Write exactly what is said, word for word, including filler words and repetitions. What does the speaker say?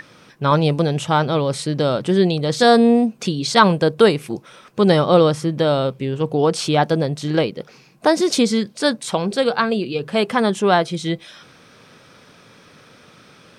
然后你也不能穿俄罗斯的，就是你的身体上的队服不能有俄罗斯的比如说国旗啊等等之类的。但是其实这从这个案例也可以看得出来，其实